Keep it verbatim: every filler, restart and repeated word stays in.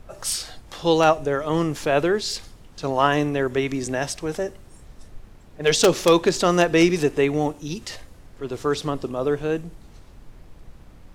ducks pull out their own feathers to line their baby's nest with it. And they're so focused on that baby that they won't eat for the first month of motherhood.